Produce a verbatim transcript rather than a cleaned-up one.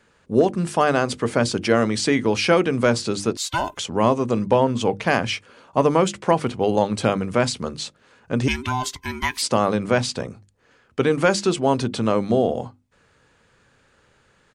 Wharton finance professor Jeremy Siegel showed investors that stocks, rather than bonds or cash, are the most profitable long-term investments, and he endorsed index-style investing. But investors wanted to know more.